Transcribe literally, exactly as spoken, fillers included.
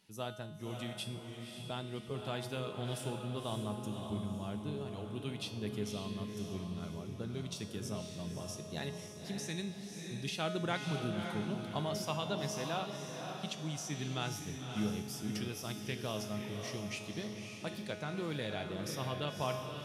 Zaten Djordjevic'in ben röportajda ona sorduğumda da anlattığı bir bölüm vardı. Hani Obradovic'in de keza anlattığı bölümler vardı. Dalilovic de keza bundan bahsetti. Yani kimsenin dışarıda bırakmadığı bir konu ama sahada mesela hiç bu hissedilmezdi diyor hepsi. Üçü de sanki tek ağızdan konuşuyormuş gibi. Hakikaten de öyle herhalde. Yani sahada part